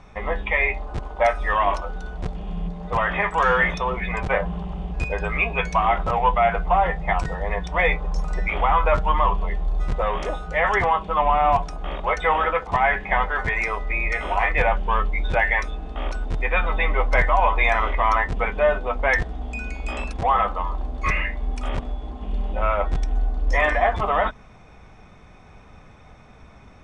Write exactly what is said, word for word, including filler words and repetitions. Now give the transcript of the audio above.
In this case, that's your office. So our temporary solution is this. There's a music box over by the prize counter, and it's rigged to be wound up remotely. So just every once in a while, switch over to the prize counter video feed and wind it up for a few seconds. It doesn't seem to affect all of the animatronics, but it does affect one of them. uh, and as for the rest